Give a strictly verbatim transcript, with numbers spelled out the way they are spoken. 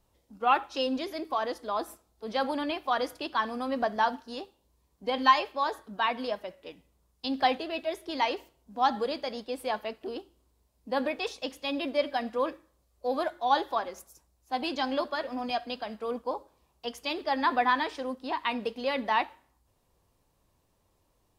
Brought changes in forest laws, तो जब उन्होंने फॉरेस्ट के कानूनों में बदलाव किए, their life was badly affected, in cultivators की लाइफ बहुत बुरे तरीके से अफेक्ट हुई। The British extended their control over all forests, सभी जंगलों पर उन्होंने अपने कंट्रोल को एक्सटेंड करना, बढ़ाना शुरू किया। And declared that